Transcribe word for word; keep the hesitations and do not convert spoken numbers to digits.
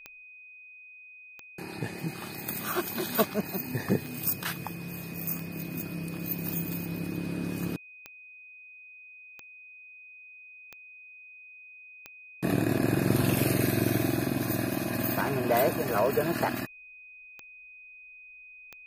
Tại mình để trên lộ cho nó sạch.